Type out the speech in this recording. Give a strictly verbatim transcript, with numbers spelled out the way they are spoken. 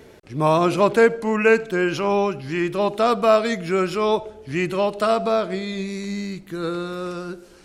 Je mangerai tes poulets, tes jos, je viderai ta barrique, Jojo, je viderai ta barrique.